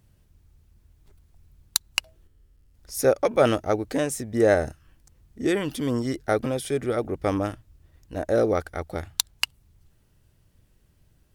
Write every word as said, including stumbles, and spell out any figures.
Sɛ ɔba no agokansi bi a, yɛrentumi nyi Agona Soro Agorpama na Elwak akwa.